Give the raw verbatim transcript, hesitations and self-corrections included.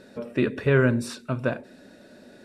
the appearance of that